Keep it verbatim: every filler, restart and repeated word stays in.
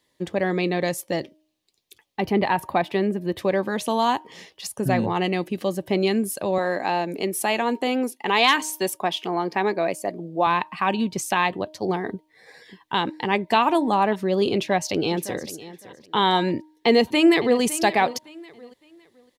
on Twitter may notice that I tend to ask questions of the Twitterverse a lot just because mm. I want to know people's opinions or um, insight on things. And I asked this question a long time ago. I said, "Why? How do you decide what to learn?" Um, and I got a lot of really interesting answers. Interesting answers. Um, and the thing that and really stuck out really,